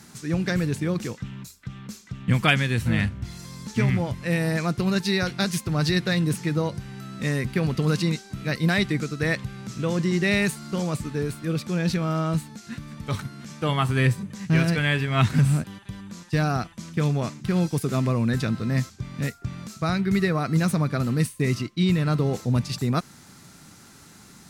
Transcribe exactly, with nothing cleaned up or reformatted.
よんかいめですよ今日。よんかいめですね、うん、今日も、うんえーまあ、友達アーティスト交えたいんですけど、えー、今日も友達がいないということでローディーです。トーマスです。よろしくお願いしますトーマスです。よろしくお願いします、はいはい、じゃあ今日も今日こそ頑張ろうねちゃんとね。え番組では皆様からのメッセージいいねなどをお待ちしています。